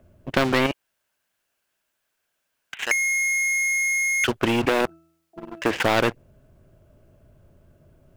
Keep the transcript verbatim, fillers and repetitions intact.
também suprida necessária